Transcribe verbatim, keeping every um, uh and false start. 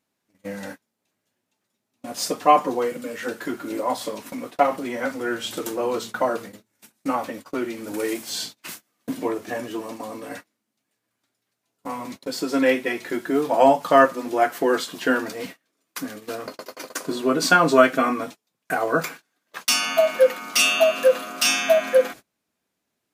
here. That's the proper way to measure a cuckoo also, from the top of the antlers to the lowest carving, not including the weights or the pendulum on there. Um, this is an eight-day cuckoo, all carved in the Black Forest of Germany. And uh, this is what it sounds like on the hour.